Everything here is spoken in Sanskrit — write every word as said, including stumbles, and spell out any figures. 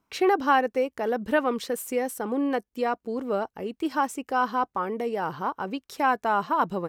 दक्षिणभारते कलभ्रवंशस्य समुन्नत्या पूर्व ऐतिहासिकाः पाण्डयाः अविख्याताः अभवन्।